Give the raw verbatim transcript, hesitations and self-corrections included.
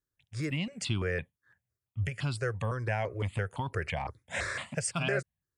get into it because they're burned out with their corporate job. So there's